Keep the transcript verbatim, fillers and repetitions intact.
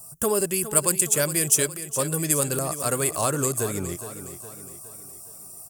మొట్టమొదటి ప్రపంచ ఛాంపియన్షిప్ పంతొమ్మిది వందల అరవై ఆరులో జరిగింది.